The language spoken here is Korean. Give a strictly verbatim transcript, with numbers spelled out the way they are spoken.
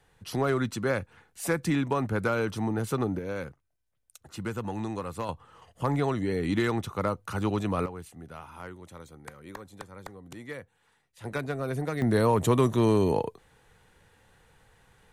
중화요리집에 세트 일 번 배달 주문했었는데 집에서 먹는 거라서 환경을 위해 일회용 젓가락 가져오지 말라고 했습니다. 아이고 잘하셨네요. 이건 진짜 잘하신 겁니다. 이게 잠깐 잠깐의 생각인데요. 저도 그